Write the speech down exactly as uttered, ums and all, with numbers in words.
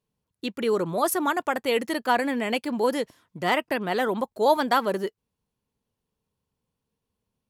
இப்படி ஒரு மோசமான படத்த எடுத்திருக்காருன்னு நினைக்கும் போது டைரக்டர் மேல ரொம்ப கோவம் தான் வருது.